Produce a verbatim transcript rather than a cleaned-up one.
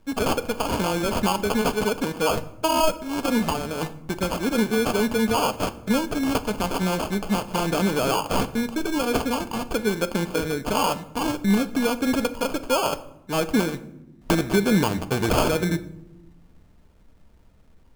Now your small business is a suicide. But you didn't hire me, because you didn't do something job. No senior professionals you can't find anywhere. You should know you don't have to be looking for a new job, but you must be open to the perfect work, like me. In a given month, there is seventy